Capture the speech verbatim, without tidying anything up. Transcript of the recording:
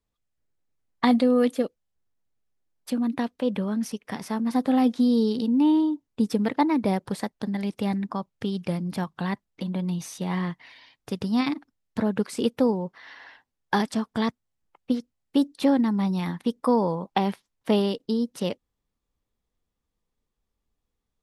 Aduh, cu cuman tape doang sih Kak. Sama satu lagi, ini di Jember kan ada Pusat Penelitian Kopi dan Coklat Indonesia. Jadinya produksi itu eh, coklat Pi- Pico namanya, Vico, F V I C.